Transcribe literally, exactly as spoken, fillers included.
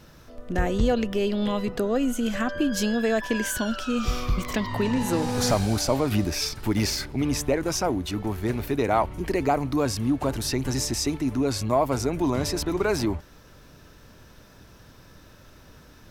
Daí eu liguei um nove dois e rapidinho veio aquele som que me tranquilizou. O SAMU salva vidas. Por isso, o Ministério da Saúde e o governo federal entregaram duas mil quatrocentas e sessenta e duas novas ambulâncias pelo Brasil.